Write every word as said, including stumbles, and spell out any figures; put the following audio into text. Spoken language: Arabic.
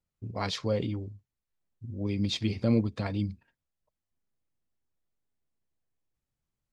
وعشوائي و... ومش بيهتموا بالتعليم.